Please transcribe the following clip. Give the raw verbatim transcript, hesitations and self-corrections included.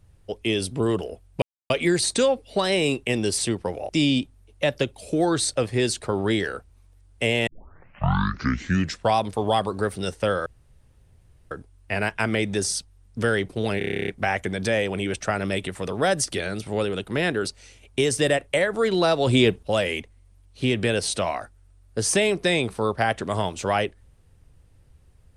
is brutal, but, but you're still playing in the Super Bowl. The at the course of his career, and a huge problem for Robert Griffin the third. And I, I made this very point back in the day when he was trying to make it for the Redskins before they were the Commanders, is that at every level he had played, he had been a star. The same thing for Patrick Mahomes, right?